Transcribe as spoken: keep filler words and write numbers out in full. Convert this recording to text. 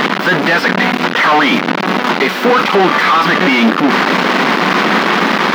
The Designate, Kareem, a foretold cosmic being who